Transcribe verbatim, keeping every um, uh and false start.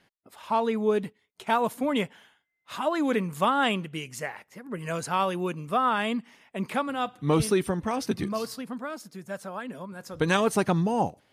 of Hollywood, California. Hollywood and Vine, to be exact. Everybody knows Hollywood and Vine. And coming up... Mostly in, from prostitutes. Mostly from prostitutes. That's how I know them. That's how. But now it's like a mall.